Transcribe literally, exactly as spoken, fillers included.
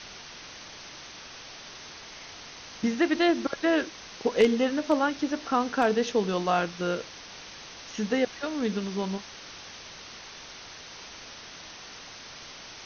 Bizde bir de böyle ellerini falan kesip kan kardeş oluyorlardı. Siz de yapıyor muydunuz onu?